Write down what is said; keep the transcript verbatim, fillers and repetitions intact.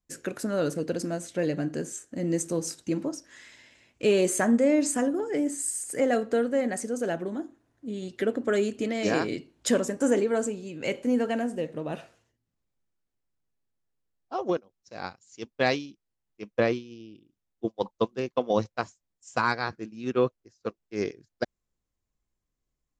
creo que es uno de los autores más relevantes en estos tiempos. Eh, Sanders algo es el autor de Nacidos de la Bruma y creo que por ahí ¿Ya? tiene chorrocientos de libros y he tenido ganas de probar. Ah, bueno, o sea, siempre hay, siempre hay un montón de como estas sagas de libros que son que